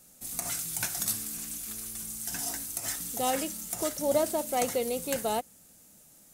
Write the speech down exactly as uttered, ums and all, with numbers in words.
garlic को थोड़ा सा फ्राई करने के बाद